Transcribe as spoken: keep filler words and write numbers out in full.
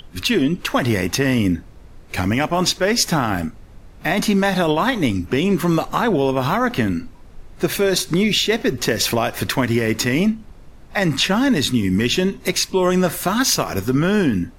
of June twenty eighteen. Coming up on Space Time, antimatter lightning beamed from the eyewall of a hurricane, the first New Shepard test flight for twenty eighteen, and China's new mission exploring the far side of the moon.